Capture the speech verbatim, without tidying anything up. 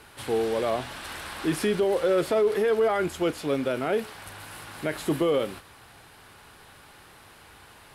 Voilà. Ici, uh, so here we are in Switzerland then, eh? Next to Bern.